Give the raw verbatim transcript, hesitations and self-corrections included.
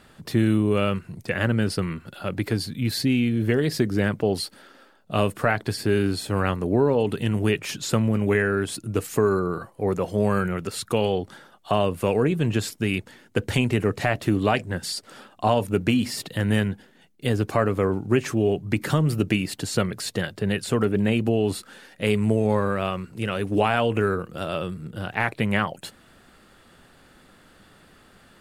to um, to animism uh, because you see various examples of practices around the world in which someone wears the fur or the horn or the skull of, or even just the the painted or tattoo likeness of the beast, and then as a part of a ritual becomes the beast to some extent, and it sort of enables a more, um, you know, a wilder uh, uh, acting out.